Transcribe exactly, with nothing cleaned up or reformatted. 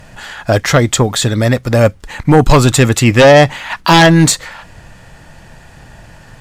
uh, trade talks in a minute, but there are more positivity there. And